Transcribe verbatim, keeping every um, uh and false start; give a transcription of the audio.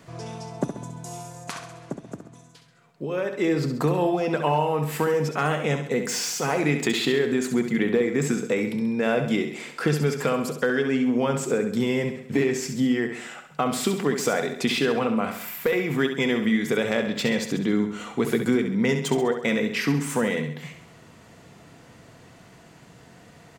What is going on, friends? I am excited to share this with you today. This is a nugget. Christmas comes early once again this year. I'm super excited to share one of my favorite interviews that I had the chance to do with a good mentor and a true friend.